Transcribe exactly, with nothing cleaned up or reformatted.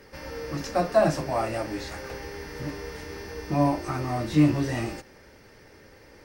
ぶつかったらそこは破いちゃう。もうあの腎不全